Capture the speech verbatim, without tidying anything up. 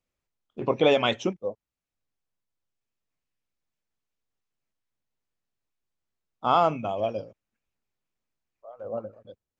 ¿Y por qué le llamáis chunto? Anda, vale, vale, vale, vale.